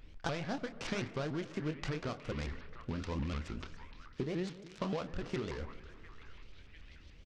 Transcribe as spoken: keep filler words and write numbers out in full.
I have a cape I wish you would take up for me, went on Merton. It is somewhat peculiar.